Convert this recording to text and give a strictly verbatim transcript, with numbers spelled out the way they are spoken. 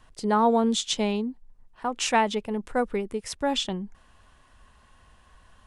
To gnaw one's chain? How tragic and appropriate the expression.